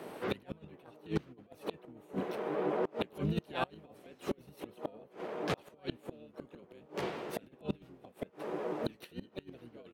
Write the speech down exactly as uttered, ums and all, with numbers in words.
Les gamins du quartier jouent au basket ou au foot. Les premiers qui arrivent en fait choisissent le sport. Parfois ils font que cloper. Ça dépend des jours en fait. Ils crient et ils rigolent.